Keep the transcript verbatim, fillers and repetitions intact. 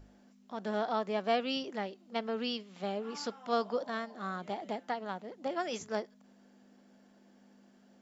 or the or they are very like memory very super good one ah that that type lah that that one is like